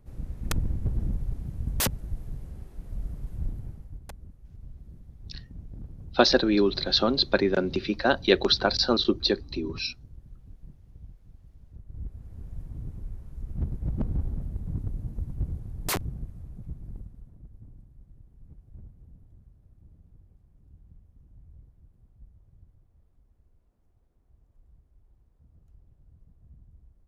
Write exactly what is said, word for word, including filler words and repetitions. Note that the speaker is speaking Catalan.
Fa servir ultrasons per identificar i acostar-se als objectius.